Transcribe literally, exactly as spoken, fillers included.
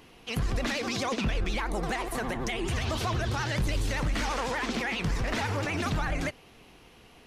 Then maybe, yo, maybe I go back to the days before the politics that we call the rap game, and that really nobody